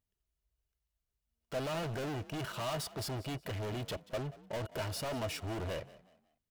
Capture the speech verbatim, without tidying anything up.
کلا گنگ کی خاص قسم کی کہیڑی چپل اور کہسا مشہور ہے۔